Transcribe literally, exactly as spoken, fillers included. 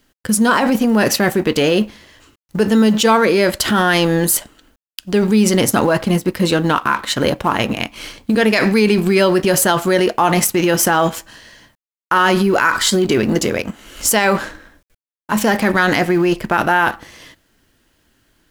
because not everything works for everybody. But the majority of times, the reason it's not working is because you're not actually applying it. You've got to get really real with yourself, really honest with yourself. Are you actually doing the doing? So I feel like I rant every week about that.